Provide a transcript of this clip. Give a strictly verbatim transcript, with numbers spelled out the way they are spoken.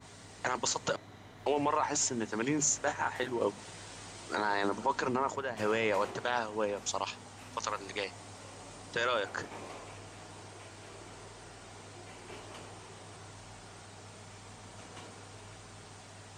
انا اتبسطت اول مره احس ان تمارين السباحه حلوه قوي. انا يعني بفكر ان انا اخدها هوايه او اتبعها هوايه بصراحه الفتره اللي جايه. انت ايه رايك؟